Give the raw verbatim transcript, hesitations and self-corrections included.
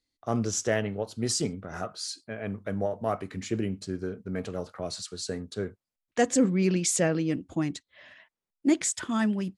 understanding what's missing, perhaps, and, and what might be contributing to the, the mental health crisis we're seeing too. That's a really salient point. Next time we